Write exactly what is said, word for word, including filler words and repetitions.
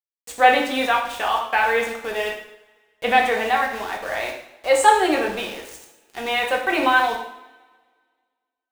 It's ready to use off the shelf, batteries included, event-driven networking library. It's something of a beast. I mean, it's a pretty model